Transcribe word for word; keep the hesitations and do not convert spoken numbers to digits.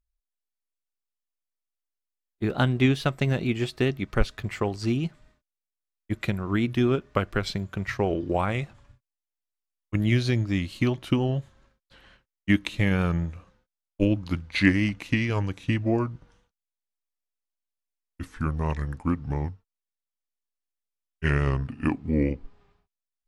You undo something that you just did, you press Control Z. You can redo it by pressing Control Y. When using the heal tool, you can hold the J key on the keyboard if you're not in grid mode, and it will